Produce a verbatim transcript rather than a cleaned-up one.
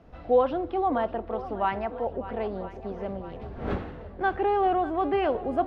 кожен кілометр просування по українській землі. Накрили, розводил. У